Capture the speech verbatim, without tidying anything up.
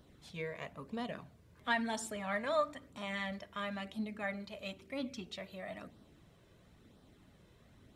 here at Oak Meadow. I'm Leslie Arnold, and I'm a kindergarten to eighth grade teacher here at Oak Meadow.